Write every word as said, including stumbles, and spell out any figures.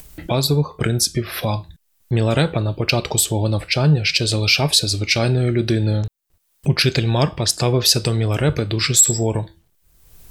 базових принципів ФА. Міларепа на початку свого навчання ще залишався звичайною людиною. Учитель Марпа ставився до Міларепи дуже суворо.